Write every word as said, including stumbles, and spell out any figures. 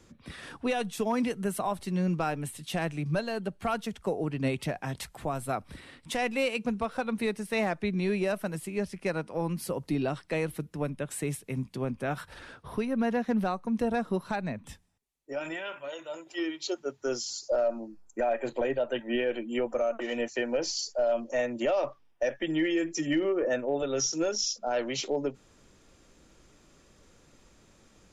We are joined this afternoon by Mister Chadley Miller, the project coordinator at Kwasa. Chadley, ek moet begin om vir jou te sê Happy New Year van die eerste keer dat ons op die lig kuier vir twintig ses-en-twintig. Goeiemiddag en welkom terug. Hoe gaan dit? Ja nee, baie dankie Richard. Dit is um ja, ek is bly dat ek weer hier op Radio N F M is. Um and yeah, Happy New Year to you and all the listeners. I wish all the